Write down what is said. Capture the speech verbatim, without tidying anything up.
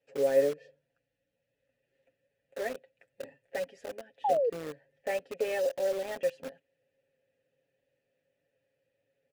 for writers. Great. Yeah. Thank you so much. Thank you. Thank you, Gail Orlander Smith.